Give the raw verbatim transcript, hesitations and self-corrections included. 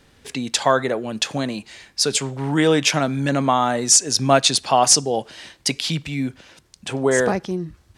fifty, target at one twenty. So it's really trying to minimize as much as possible to keep you to where spiking.